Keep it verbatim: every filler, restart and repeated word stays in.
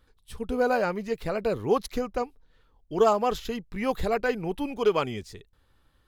ছোটবেলায় আমি যে খেলাটা রোজ খেলতাম, ওরা আমার সেই প্রিয় খেলাটাই নতুন করে বানিয়েছে!